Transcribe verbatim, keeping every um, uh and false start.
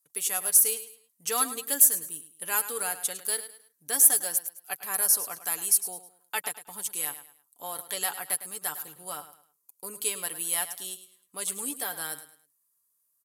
پشاور سے John Nicholson بھی راتوں رات چل کر دس اگست اٹھارہ سو اڑتالیس کو اٹک پہنچ گیا اور قلعہ اٹک میں داخل ہوا۔ ان کے مرویات کی مجموعی تعداد